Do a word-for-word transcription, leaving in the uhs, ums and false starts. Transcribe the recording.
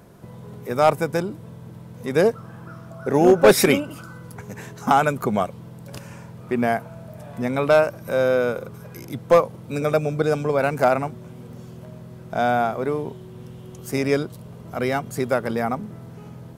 യഥാർത്ഥത്തിൽ ഇത് രൂപശ്രീ ആനന്ദ് കുമാർ. പിന്നെ ഞങ്ങളുടെ ഇപ്പോൾ നിങ്ങളുടെ മുമ്പിൽ നമ്മൾ വരാൻ കാരണം ഒരു സീരിയൽ അറിയാം, സീതാ കല്യാണം.